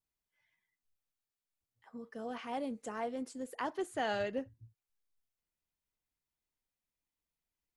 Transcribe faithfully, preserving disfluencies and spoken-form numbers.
And we'll go ahead and dive into this episode.